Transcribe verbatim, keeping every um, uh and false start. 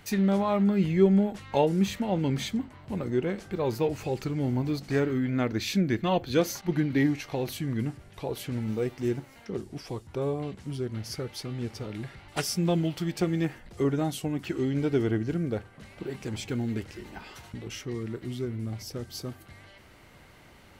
Silme var mı? Yiyor mu? Almış mı? Almamış mı? Ona göre biraz daha ufaltırım olmadı diğer öğünlerde. Şimdi ne yapacağız? Bugün D üç kalsiyum günü. Kalsiyumumu da ekleyelim. Şöyle ufak da üzerine serpsem yeterli. Aslında multivitamini öğleden sonraki öğünde de verebilirim de. Dur eklemişken onu da ekleyeyim ya. Bunu da şöyle üzerinden serpsem.